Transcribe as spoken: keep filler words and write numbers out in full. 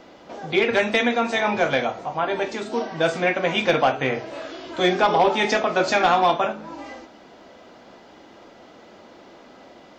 डेढ़ घंटे में कम से कम कर लेगा, हमारे बच्चे उसको दस मिनट में ही कर पाते हैं। तो इनका बहुत ही अच्छा प्रदर्शन रहा वहां पर।